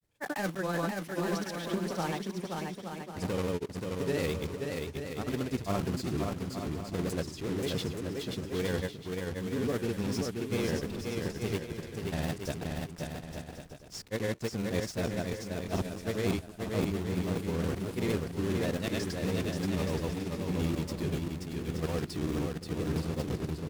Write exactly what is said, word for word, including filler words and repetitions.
everyone, everyone, so, so today, today, today, I'm going to talk to you about the relationship, relationship where, where you are living this care, care, that, scared, taking the next step, afraid of moving forward, that next, next, next, you need to do, in order to, in order to resolve